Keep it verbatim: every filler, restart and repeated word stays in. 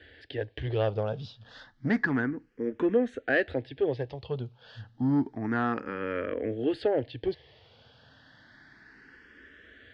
ce qu'il y a de plus grave dans la vie. Mais quand même, on commence à être un petit peu dans cet entre-deux, où on a, euh, on ressent un petit peu